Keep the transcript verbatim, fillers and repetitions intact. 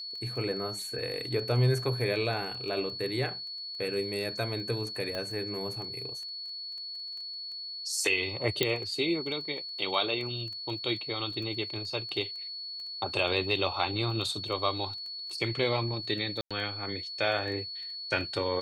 Híjole, no sé. Yo también escogería la, la lotería, pero inmediatamente buscaría hacer nuevos amigos. Sí, es que sí, yo creo que igual hay un punto en que uno tiene que pensar que a través de los años nosotros vamos, siempre vamos teniendo nuevas amistades, tanto